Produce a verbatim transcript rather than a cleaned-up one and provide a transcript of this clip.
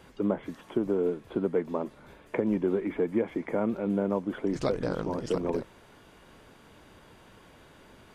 the message to the to the big man, can you do it? He said, yes, he can, and then obviously... He's let me down. He's let me down.